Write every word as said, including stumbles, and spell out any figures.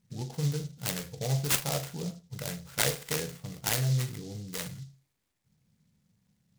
Urkunde, eine Bronzestatue und ein Preisgeld von einer Million Yen.